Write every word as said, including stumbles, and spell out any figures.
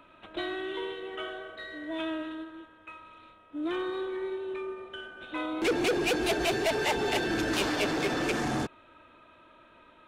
eight, nine, ten.